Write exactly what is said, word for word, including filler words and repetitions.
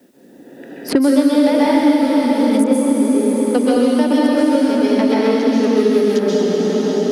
Ce modèle est